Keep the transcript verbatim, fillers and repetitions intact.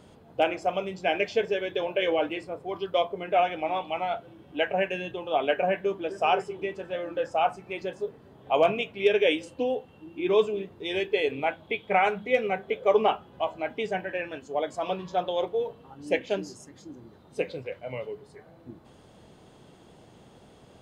దానికి సంబంధించిన అనెక్షర్స్ ఏవైతే ఉంటాయో వాళ్ళు చేసిన ఫోర్జ్డ్ డాక్యుమెంట్, అలాగే మన మన లెటర్ హెడ్ ఏదైతే ఉంటుందో ఆ letter head plus sir signatures ఏవైతే ఉంటాయి సార్ సిగ్నేచర్స్ అవన్నీ క్లియర్గా ఇస్తూ ఈరోజు ఏదైతే నట్టి Kranti and Natti Karuna of నట్టీస్ entertainments వాళ్ళకి సంబంధించినంత వరకు సెక్షన్స్ సెక్షన్స్ సెక్షన్స్